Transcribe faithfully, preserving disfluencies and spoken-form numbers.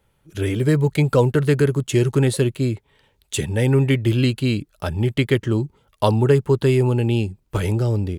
Railway booking counter దగ్గరకు చేరుకునేసరికి చెన్నై నుండి ఢిల్లీకి అన్ని టిక్కెట్లు అమ్ముడైపోతాయేమోనని భయంగా ఉంది.